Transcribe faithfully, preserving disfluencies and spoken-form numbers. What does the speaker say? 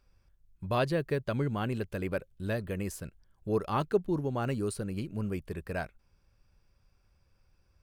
பாஜக தமிழ் மாநிலத் தலைவர் ல கணேசன் ஓர் ஆக்கப்பூர்வமான யோசனையை முன்வைத்திருக்கிறார்.